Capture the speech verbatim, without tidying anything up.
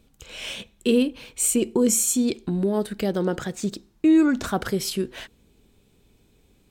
Et c'est aussi, moi en tout cas dans ma pratique, ultra précieux